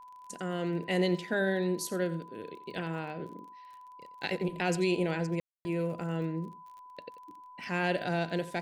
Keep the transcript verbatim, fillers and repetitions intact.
um, and in turn, sort of, uh, I mean, as we, you know, as we you um, had uh, an effect